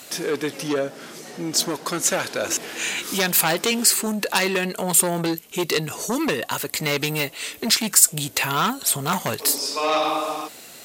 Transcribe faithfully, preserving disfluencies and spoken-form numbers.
Det er en smuk koncert. Altså. Jan Faltings Fund Eilen Ensemble hat en Hummel auf Knäbinge, en schlicks Gitarre, so nach Holz.